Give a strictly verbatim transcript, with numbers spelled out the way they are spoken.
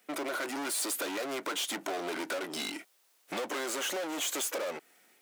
находилась в состоянии почти полной летаргии. Но произошло нечто странное.